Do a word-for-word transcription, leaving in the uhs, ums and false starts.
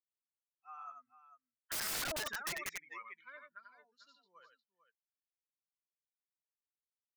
Um, I don't know what to think anymore. No, this is what